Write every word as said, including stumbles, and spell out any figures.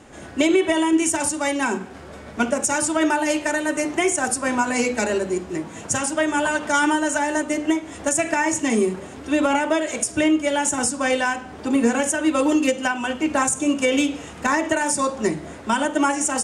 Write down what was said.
नेहमी बेलांदी सासूबाईंना म्हणतात, सासूबाई मला हे करायला देत नाही, सासूबाई मला हे करायला देत नाही, सासूबाई मला कामाला जायला देत नाही. तसं काहीच नाही आहे. तुम्ही बराबर एक्सप्लेन केला सासूबाईला, तुम्ही घराचा बी बघून घेतला, मल्टीटास्किंग केली, काय त्रास होत नाही. मला तर माझी सासू